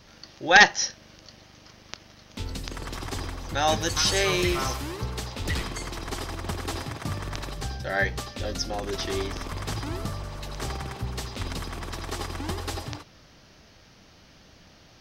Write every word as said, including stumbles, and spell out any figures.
Wet! Smell the cheese! Sorry, don't smell the cheese.